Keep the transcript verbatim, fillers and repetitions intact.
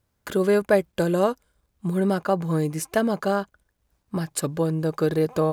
Microwave पेट्टलो म्हूण म्हाका भंय दिसता म्हाका. मात्सो बंद कर रे तो.